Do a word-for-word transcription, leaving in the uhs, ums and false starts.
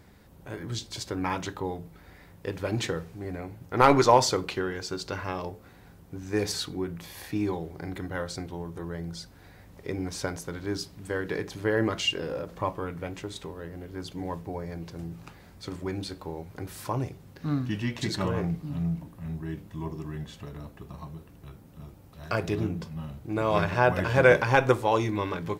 It was just a magical adventure, you know. And I was also curious as to how this would feel in comparison to Lord of the Rings, in the sense that it is very, it's very much a proper adventure story, and it is more buoyant and sort of whimsical and funny. Mm. Did you keep going and, and read Lord of the Rings straight after The Hobbit? At, at I didn't. No, no, no I had I had a, I had the volume on my book